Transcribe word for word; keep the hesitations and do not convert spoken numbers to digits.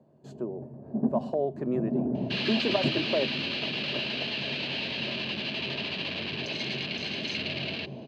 stool, the whole community. Each of us can play it.